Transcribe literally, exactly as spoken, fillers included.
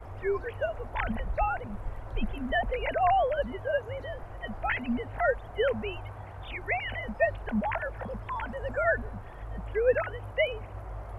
Jules herself upon his body, seeking nothing at all of his ugliness, and finding his heart still beat, she ran and fetched some water from a pond in the garden, and threw it on his face.